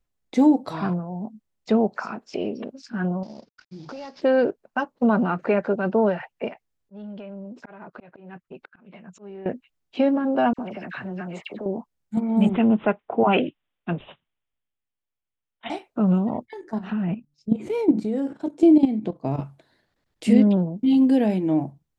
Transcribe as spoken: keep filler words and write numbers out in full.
ジョーカーあの、ジョーカーっていう、あの、悪役、バットマンの悪役がどうやって人間から悪役になっていくかみたいな、そういうヒューマンドラマみたいな感じなんですけど、うん、めちゃめちゃ怖い感じ。あれその、なんか、はい。にせんじゅうはちねんとかきゅうねんぐらいの